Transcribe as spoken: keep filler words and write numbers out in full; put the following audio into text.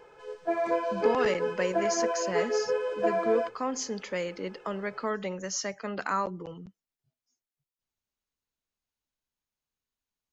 Buoyed by this success, the group concentrated on recording the second album.